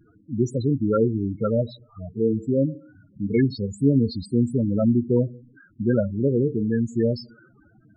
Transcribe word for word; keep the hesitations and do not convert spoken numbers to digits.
de estas entidades dedicadas a la prevención, reinserción y asistencia en el ámbito de las drogodependencias,